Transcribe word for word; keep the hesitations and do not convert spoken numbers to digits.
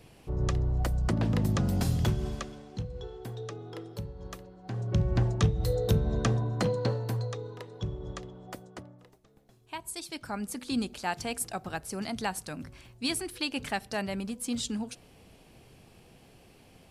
Herzlich willkommen zu Klinik Klartext Operation Entlastung. Wir sind Pflegekräfte an der Medizinischen Hochschule